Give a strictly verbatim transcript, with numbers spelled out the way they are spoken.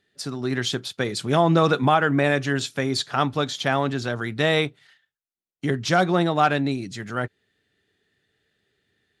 to the leadership space. We all know that modern managers face complex challenges every day. You're juggling a lot of needs. You're directing